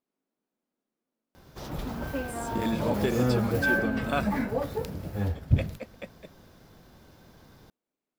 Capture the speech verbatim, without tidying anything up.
Se eles vão querer te, te dominar. É.